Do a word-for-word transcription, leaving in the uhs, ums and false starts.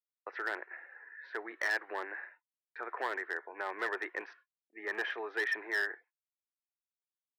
Let's run it. So we add one to the quantity variable. Now remember the inst the initialization here